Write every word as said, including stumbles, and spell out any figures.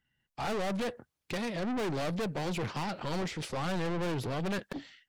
I loved it. Okay, everybody loved it. Balls were hot. Homers were flying. Everybody was loving it.